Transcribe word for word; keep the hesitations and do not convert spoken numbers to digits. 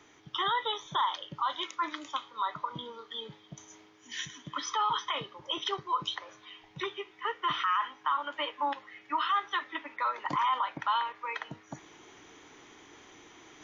Can I just say, I did bring stuff in my Courtney review. Star Stable, if you're watching this, flip it, put the hands down a bit more. Your hands don't flip and go in the air like bird wings.